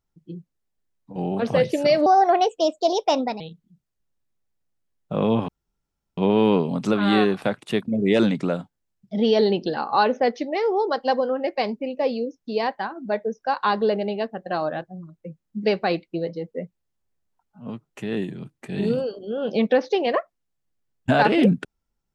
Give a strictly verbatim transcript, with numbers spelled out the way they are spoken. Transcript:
और सच में वो उन्होंने स्पेस के लिए पेन बनाई। ओह ओ मतलब ये हाँ, फैक्ट चेक में रियल निकला। रियल निकला। और सच में वो मतलब उन्होंने पेंसिल का यूज किया था, बट उसका आग लगने का खतरा हो रहा था वहां पे ग्रेफाइट की वजह से। Okay okay. हम्म इंटरेस्टिंग है ना, अरे काफी।